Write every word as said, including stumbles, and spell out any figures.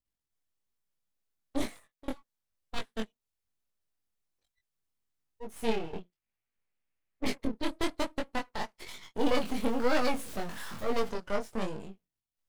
Sí. Le tengo esta. O le toca a usted.